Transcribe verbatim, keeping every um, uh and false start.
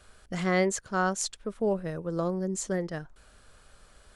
The hands clasped before her were long and slender.